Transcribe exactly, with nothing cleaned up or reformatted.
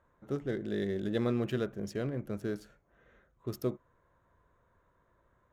Entonces le le le llaman mucho la atención, entonces justo